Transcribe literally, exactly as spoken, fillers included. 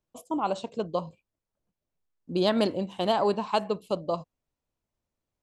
اصلا على شكل الظهر، بيعمل انحناء وتحدب في الظهر.